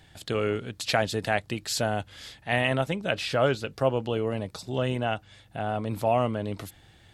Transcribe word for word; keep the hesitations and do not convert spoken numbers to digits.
To, to change their tactics, uh, and I think that shows that probably we're in a cleaner um, environment in